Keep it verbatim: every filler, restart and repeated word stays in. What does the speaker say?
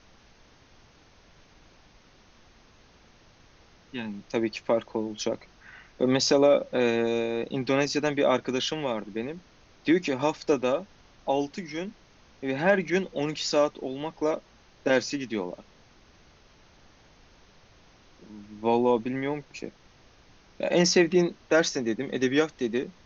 Yani tabii ki fark olacak. Ve mesela e, Endonezya'dan bir arkadaşım vardı benim. Diyor ki haftada altı gün ve her gün on iki saat olmakla derse gidiyorlar. Vallahi bilmiyorum ki. Ya en sevdiğin ders ne dedim. Edebiyat dedi.